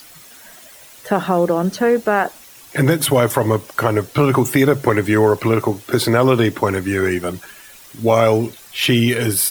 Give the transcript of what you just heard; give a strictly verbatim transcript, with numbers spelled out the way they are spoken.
to hold on to. But and that's why, from a kind of political theatre point of view or a political personality point of view even, while she is